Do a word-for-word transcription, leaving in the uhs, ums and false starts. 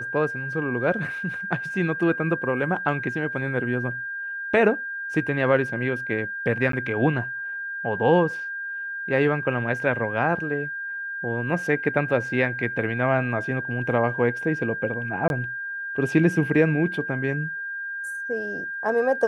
todas en un solo lugar. Ahí sí no tuve tanto problema, aunque sí me ponía nervioso. Pero sí tenía varios amigos que perdían de que una o dos. Y ahí iban con la maestra a rogarle. O no sé qué tanto hacían, que terminaban haciendo como un trabajo extra y se lo perdonaban. Pero sí le sufrían mucho también. Sí, a mí me